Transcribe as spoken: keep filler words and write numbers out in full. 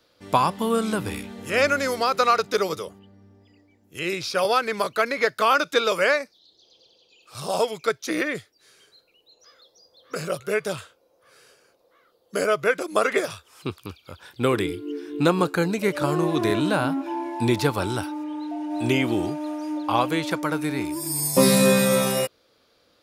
ಪಾಪವಲ್ಲವೇ? ಏನು ನೀವು ಮಾತನಾಡುತ್ತಿರುವುದು? ಈ ಶವ ನಿಮ್ಮ ಕಣ್ಣಿಗೆ ಕಾಣುತ್ತಿಲ್ಲವೇ? ಹಾವು ಕಚ್ಚಿ ಮೇರಾ ಬೇಟ ಮೇರಾ ಬೇಟ ಮರ್ ಗಯಾ. ನೋಡಿ, ನಮ್ಮ ಕಣ್ಣಿಗೆ ಕಾಣುವುದೆಲ್ಲ ನಿಜವಲ್ಲ. ನೀವು ಆವೇಶ ಪಡದಿರಿ.